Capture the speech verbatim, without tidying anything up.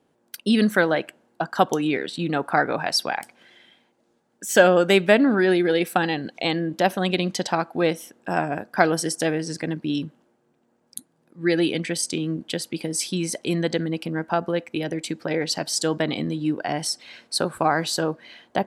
even for like a couple years, you know cargo has swag. So they've been really, really fun, and, and definitely getting to talk with uh, Carlos Estevez is going to be really interesting just because he's in the Dominican Republic. The other two players have still been in the U S so far. So that